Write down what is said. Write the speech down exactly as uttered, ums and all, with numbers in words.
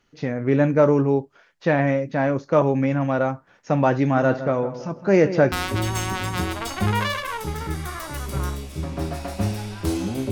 villain का role हो, चाहे चाहे उसका हो मेन हमारा संभाजी महाराज का हो, सबका ही अच्छा